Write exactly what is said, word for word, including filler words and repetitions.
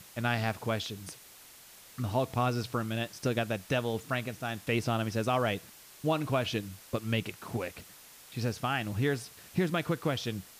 and I have questions. And the Hulk pauses for a minute, still got that devil Frankenstein face on him. He says, all right, one question, but make it quick. She says, fine. Well, here's here's my quick question.